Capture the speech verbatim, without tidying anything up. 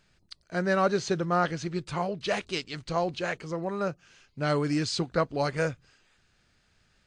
And then I just said to Marcus, have you told Jack yet? You've told Jack, because I wanted to know whether you sucked up like a